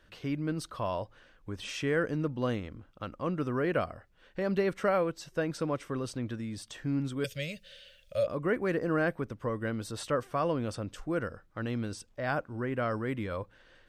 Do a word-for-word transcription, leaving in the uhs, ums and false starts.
Caedmon's Call with Share in the Blame on Under the Radar. Hey, I'm Dave Trout. Thanks so much for listening to these tunes with me. Uh, a great way to interact with the program is to start following us on Twitter. Our name is at Radar Radio.